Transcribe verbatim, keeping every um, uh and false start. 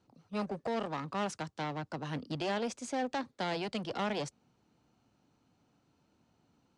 jonkun korvaan kalskahtaa vaikka vähän idealistiselta tai jotenkin arjesta